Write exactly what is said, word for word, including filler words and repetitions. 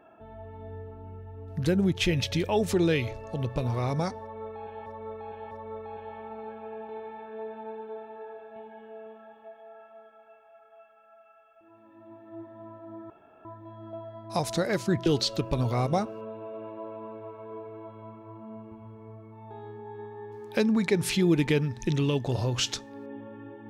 Then we change the overlay on the panorama. After every tilt the panorama. And we can view it again in the local host.